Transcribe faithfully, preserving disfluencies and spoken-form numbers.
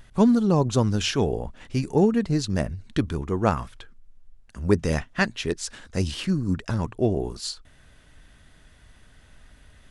From the logs on the shore he ordered his men to build a raft, and with their hatchets they hewed out oars.